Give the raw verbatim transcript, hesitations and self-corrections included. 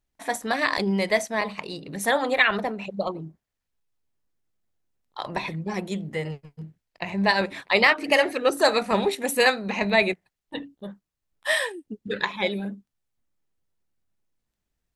فاسمها ان ده اسمها الحقيقي، بس انا منيرة عامة بحبه قوي. آه، بحبها جدا. بحبها قوي، اي نعم في كلام في النص ما بفهموش، بس انا بحبها جدا. بتبقى حلوة.